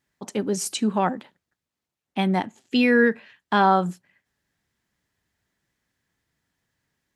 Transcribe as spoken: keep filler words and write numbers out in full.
it was too hard. And that fear of